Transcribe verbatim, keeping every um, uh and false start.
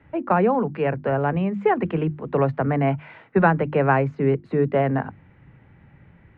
aikaa joulukiertoilla, niin sieltäkin lipputulosta menee hyvän tekeväisyyteen